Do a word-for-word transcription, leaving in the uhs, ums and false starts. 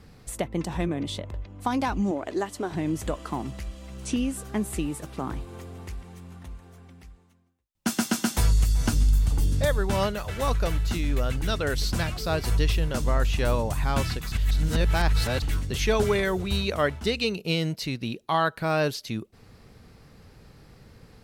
Step into home ownership. Find out more at latimer homes dot com. T's and C's apply. Hey everyone, welcome to another snack-size edition of our show, How Success in the Past, the show where we are digging into the archives to